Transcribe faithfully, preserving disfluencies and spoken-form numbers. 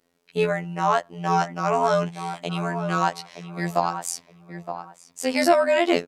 You are not, not, not alone, and you are not your thoughts. Your thoughts. So here's what we're going to do.